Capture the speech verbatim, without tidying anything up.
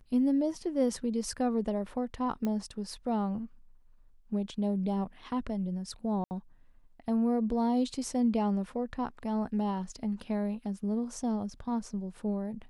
In the midst of this we discovered that our foretopmast was sprung, which no doubt happened in the squall, and were obliged to send down the foretopgallant mast and carry as little sail as possible forward.